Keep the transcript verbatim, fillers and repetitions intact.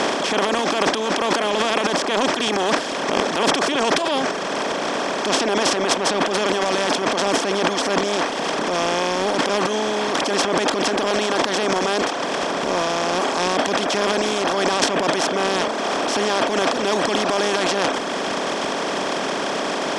červenou kartu pro Královéhradeckého Klímu. Bylo v tu chvíli hotovo? To si nemyslím, my jsme se upozorňovali, ať jsme pořád stejně důslední. Opravdu chtěli jsme být koncentrovaní na každý moment a po té červený dvojnásob, aby jsme se nějak ne- neukolíbali, takže